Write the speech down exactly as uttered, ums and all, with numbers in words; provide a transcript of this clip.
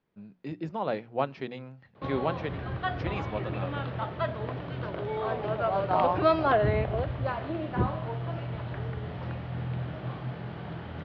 it, it's not like one training. Okay, one training. Training is important. Uh. 그만 말해. 야 이미 나온 거.